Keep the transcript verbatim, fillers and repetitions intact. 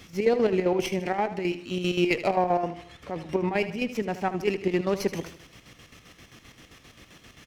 сделали, очень рады. И как бы мои дети на самом деле переносят